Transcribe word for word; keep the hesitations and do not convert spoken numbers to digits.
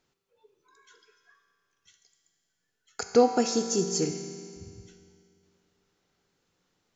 кто похититель